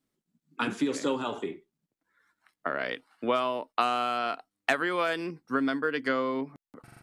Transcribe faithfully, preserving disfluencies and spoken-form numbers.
and feel so healthy. All right. Well, uh, everyone, remember to go